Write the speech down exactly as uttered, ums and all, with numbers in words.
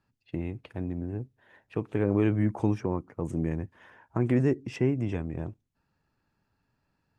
şeyi kendimize. Çok da kanka böyle büyük konuşmamak lazım yani. Hangi bir de şey diyeceğim ya.